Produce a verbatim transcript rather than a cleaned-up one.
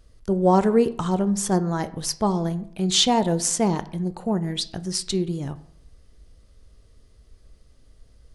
The watery autumn sunlight was falling, and shadows sat in the corners of the studio.